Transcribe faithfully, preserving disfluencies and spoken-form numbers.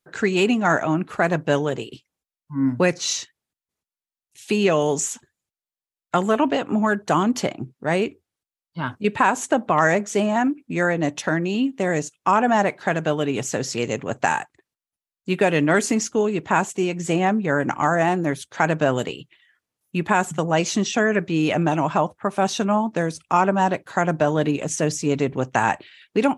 creating our own credibility, mm. which feels a little bit more daunting, right? Yeah. You pass the bar exam, you're an attorney, there is automatic credibility associated with that. You go to nursing school, you pass the exam, you're an R N, there's credibility. You pass the licensure to be a mental health professional, there's automatic credibility associated with that. We don't